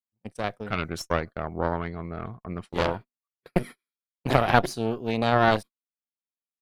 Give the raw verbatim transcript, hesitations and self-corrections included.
Exactly. Kind of just like um, wallowing on the on the Yeah. floor. No, absolutely. Now I